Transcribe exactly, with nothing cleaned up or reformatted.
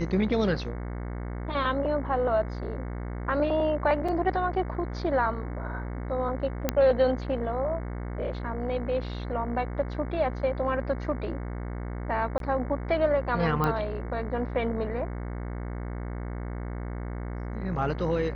এই তুমি কেমন আছো? হ্যাঁ, আমিও ভালো আছি। আমি কয়েকদিন ধরে তোমাকে খুঁজছিলাম। আহ, তোমাকে একটু প্রয়োজন ছিল। যে সামনে বেশ লম্বা একটা ছুটি আছে, তোমারও তো ছুটি। তা কোথাও ঘুরতে গেলে হ্যাঁ কেমন আমার হয়, কয়েকজন ফ্রেন্ড মিলে? হ্যাঁ, ভালো তো হয়।